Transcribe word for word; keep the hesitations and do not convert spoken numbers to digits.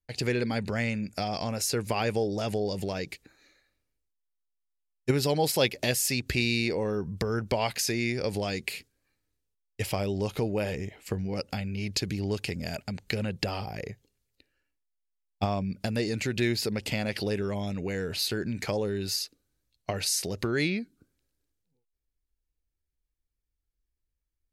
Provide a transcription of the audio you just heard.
activated in my brain uh, on a survival level of like, it was almost like S C P or Bird Boxy of like, if I look away from what I need to be looking at, I'm gonna die. Um, and they introduce a mechanic later on where certain colors are slippery.